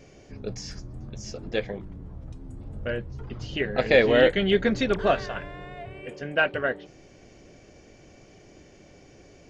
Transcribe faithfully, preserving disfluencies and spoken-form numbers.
It's it's different. But it's, it's here. Okay, it's, where you can you can see the plus sign. It's in that direction.